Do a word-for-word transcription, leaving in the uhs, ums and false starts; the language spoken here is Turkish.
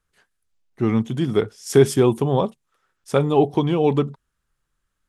Görüntü değil de ses yalıtımı var. Seninle o konuyu orada bir